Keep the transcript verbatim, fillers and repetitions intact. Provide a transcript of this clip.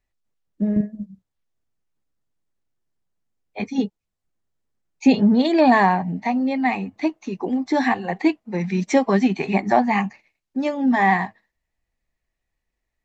Ừ. Thế thì chị nghĩ là thanh niên này thích thì cũng chưa hẳn là thích, bởi vì chưa có gì thể hiện rõ ràng. Nhưng mà